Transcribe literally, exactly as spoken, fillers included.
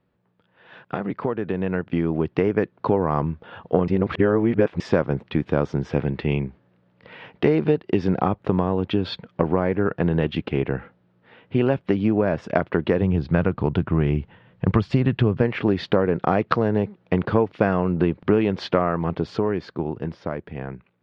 I recorded an interview with David Coram on January seventh, two thousand seventeen. David is an ophthalmologist, a writer, and an educator. He left the U S after getting his medical degree and proceeded to eventually start an eye clinic and co-found the Brilliant Star Montessori School in Saipan.